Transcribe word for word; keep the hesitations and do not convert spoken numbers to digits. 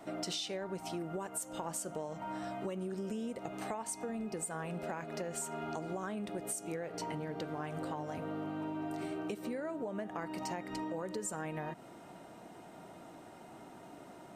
to share with you what's possible when you lead a prospering design practice aligned with spirit and your divine calling. If you're a woman architect or designer